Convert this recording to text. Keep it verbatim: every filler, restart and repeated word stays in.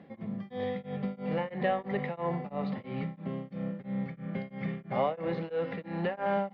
Land on the compost heap. I was looking up